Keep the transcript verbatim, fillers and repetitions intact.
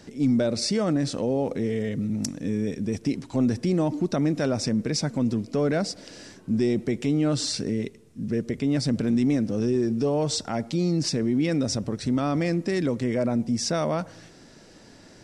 inversiones o eh, desti- con destino justamente a las empresas constructoras de pequeños eh, de pequeños emprendimientos, de dos a quince viviendas aproximadamente, lo que garantizaba